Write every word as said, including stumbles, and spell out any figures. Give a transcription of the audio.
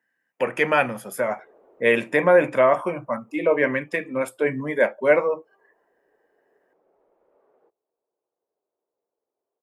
¿Por qué manos? O sea, el tema del trabajo infantil, obviamente, no estoy muy de acuerdo.